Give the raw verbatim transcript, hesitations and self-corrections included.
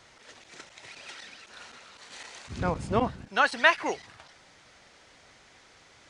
No, it's not. No, it's a mackerel.